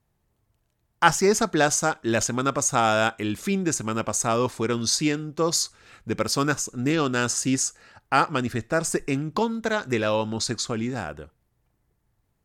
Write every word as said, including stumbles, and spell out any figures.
Hacia esa plaza, la semana pasada, el fin de semana pasado, fueron cientos de personas neonazis a manifestarse en contra de la homosexualidad.